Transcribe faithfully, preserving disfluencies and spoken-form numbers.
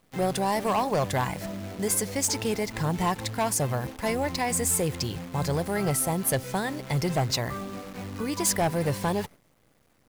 Wheel drive or all-wheel drive, this sophisticated compact crossover prioritizes safety while delivering a sense of fun and adventure. Rediscover the fun of